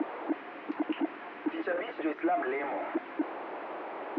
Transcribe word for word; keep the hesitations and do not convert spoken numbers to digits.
Picha abich jo Islam lemo.